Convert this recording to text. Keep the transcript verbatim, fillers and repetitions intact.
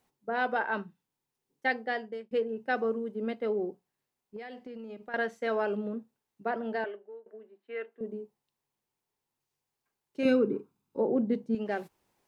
Baba am caggal de heɗi kabaruji météo yaltini parasewal mum baɗngal goobuji certuɗi kewɗi o udditingal.